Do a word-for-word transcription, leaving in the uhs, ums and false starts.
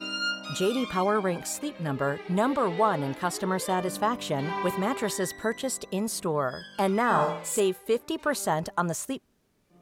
J D Power ranks Sleep Number number one in customer satisfaction with mattresses purchased in-store. And now, save fifty percent on the Sleep